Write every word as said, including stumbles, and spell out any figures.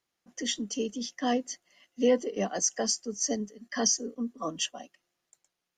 praktischen Tätigkeit lehrte er als Gastdozent in Kassel und Braunschweig.